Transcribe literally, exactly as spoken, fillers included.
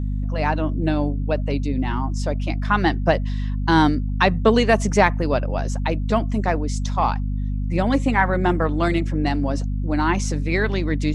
I don't know what they do now, so I can't comment, but um, I believe that's exactly what it was. I don't think I was taught. The only thing I remember learning from them was when I severely reduced